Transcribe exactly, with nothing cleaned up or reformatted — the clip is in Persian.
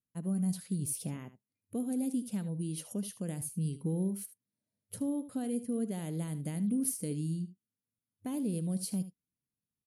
زبانش خیس کرد. با حالتی کم و بیش خشک و رسمی گفت تو کارتو در لندن دوست داری؟ بله متشکرم.